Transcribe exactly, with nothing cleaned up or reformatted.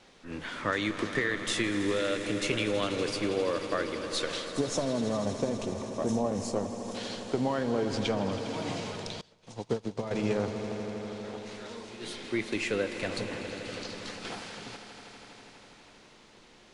Are you prepared to uh, continue on with your argument, sir? Yes, I am, Your Honor. Thank you. Good morning, sir. Good morning, ladies and gentlemen. I hope everybody... Uh... Just briefly show that to counsel.